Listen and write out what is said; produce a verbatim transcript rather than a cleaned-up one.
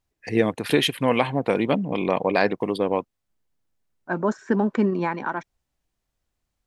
هي ما بتفرقش في نوع اللحمه تقريبا، ولا ولا عادي كله زي بعض؟ بص، ممكن يعني